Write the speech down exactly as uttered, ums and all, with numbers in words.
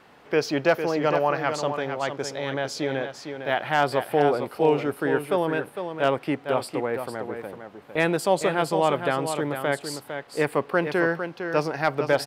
this, you're definitely going to want to have something like this A M S unit that has a full enclosure for your filament that'll keep dust away from everything. And this also has a lot of downstream effects. If a printer doesn't have the best